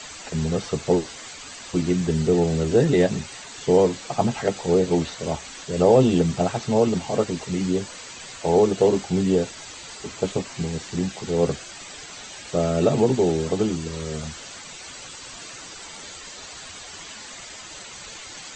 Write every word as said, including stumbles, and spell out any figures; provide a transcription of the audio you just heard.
كان ممثل قوي جدا ده وما زال يعني، بس هو عمل حاجات قويه قوي الصراحه يعني. هو اللي انا حاسس ان هو اللي محرك الكوميديا، او هو اللي طور الكوميديا واكتشف ممثلين كتار. فلا برضه راجل